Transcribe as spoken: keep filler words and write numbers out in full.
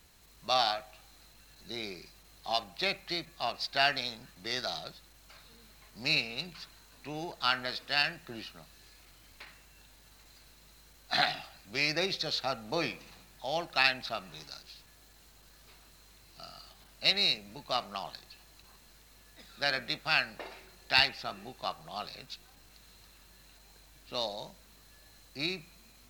But the objective of studying Vedas means to understand Krishna. Vedaischa sadvai, all kinds of Vedas. Uh, any book of knowledge. There are different types of book of knowledge. So, if